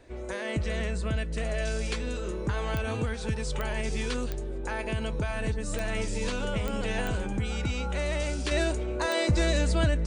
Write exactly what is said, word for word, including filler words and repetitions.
I just wanna tell you, I'm out of words to describe you. I got nobody besides you. Angel, a pretty angel. I just wanna